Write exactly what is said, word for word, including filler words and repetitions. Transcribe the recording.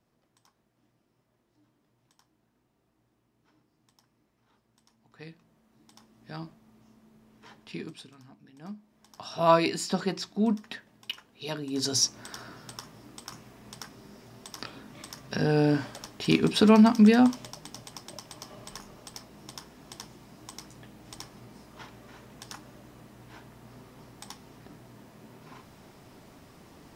Okay. Ja. T Y hatten wir, ne? Oh, ist doch jetzt gut. Herr Jesus. Äh, T Y hatten wir.